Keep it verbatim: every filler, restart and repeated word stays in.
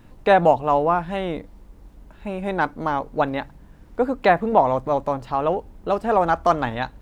แกบอกเราว่าให้ให้ให้นัดมาวันเนี้ยก็คือแกเพิ่งบอกเราเราตอนเช้าแล้วแล้วให้เรานัดตอนไหนอะ